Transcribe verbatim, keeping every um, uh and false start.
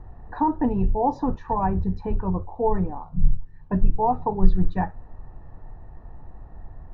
The company also tried to take over Chorion, but the offer was rejected.